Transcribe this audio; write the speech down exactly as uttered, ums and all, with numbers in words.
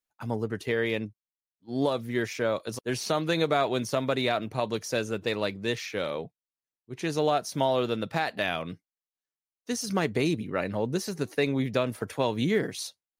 I'm a libertarian. Love your show. It's, there's something about when somebody out in public says that they like this show, which is a lot smaller than the Pat Down. This is my baby, Reinhold. This is the thing we've done for twelve years.